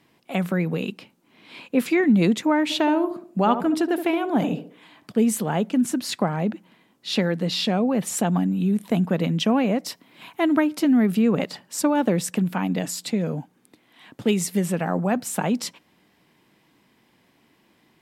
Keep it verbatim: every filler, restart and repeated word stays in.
every week. If you're new to our show, welcome to the family. Please like and subscribe, share this show with someone you think would enjoy it, and rate and review it so others can find us too. Please visit our website